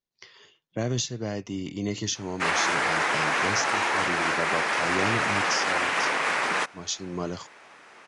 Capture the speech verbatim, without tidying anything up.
روش بعدی اینه که شما ماشین از دم دست بخورید و با پایان اکسات ماشین مال